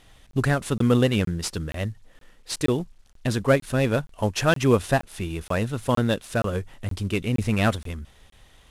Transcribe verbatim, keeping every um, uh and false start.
Look out for the millennium, Mister Man. Still, as a great favour, I'll charge you a fat fee if I ever find that fellow and can get anything out of him.